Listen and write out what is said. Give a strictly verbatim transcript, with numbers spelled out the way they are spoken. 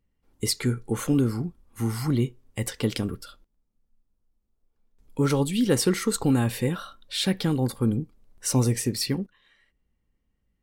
Est-ce que, au fond de vous, vous voulez être quelqu'un d'autre? Aujourd'hui, la seule chose qu'on a à faire, chacun d'entre nous, sans exception,